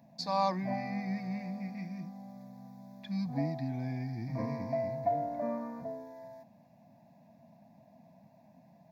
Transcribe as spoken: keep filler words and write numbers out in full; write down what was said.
sorry to be delayed.